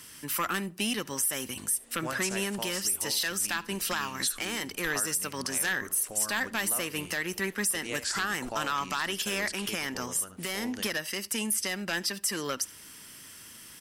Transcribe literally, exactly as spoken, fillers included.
For unbeatable savings, from Once premium gifts to show-stopping flowers and irresistible desserts, start by saving thirty-three percent with Prime on all body care and candles. Then get a fifteen-stem bunch of tulips